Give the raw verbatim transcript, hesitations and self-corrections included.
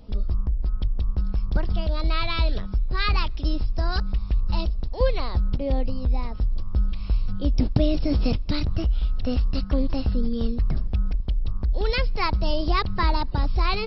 Porque ganar almas para Cristo es una prioridad. Y tú puedes ser parte de este acontecimiento. Una estrategia para pasar